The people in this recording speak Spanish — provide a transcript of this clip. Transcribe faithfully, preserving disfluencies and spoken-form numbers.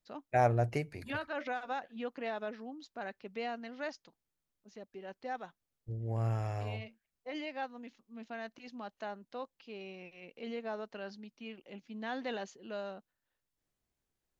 ¿so? Claro, la Yo típica. agarraba, yo creaba rooms para que vean el resto, o sea, pirateaba. Wow. Eh, he llegado mi, f- mi fanatismo a tanto que he llegado a transmitir el final de las,